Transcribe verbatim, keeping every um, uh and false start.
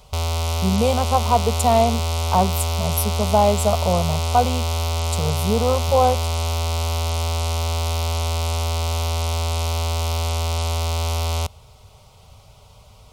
You may not have had the time as my supervisor or my colleague to review the report.